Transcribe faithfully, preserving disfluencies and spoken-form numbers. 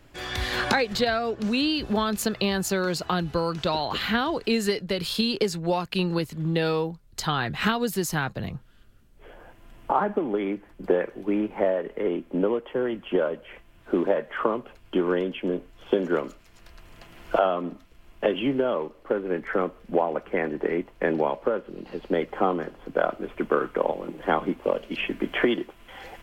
All right, Joe, we want some answers on Bergdahl. How is it that he is walking with no time? How is this happening? I believe that we had a military judge who had Trump derangement syndrome. Um, as you know, President Trump, while a candidate and while president, has made comments about Mister Bergdahl and how he thought he should be treated.